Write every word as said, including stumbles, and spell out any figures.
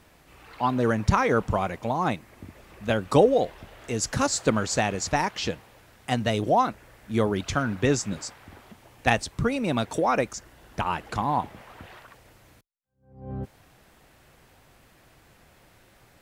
on their entire product line. Their goal is customer satisfaction, and they want your return business. That's premium aquatics dot com.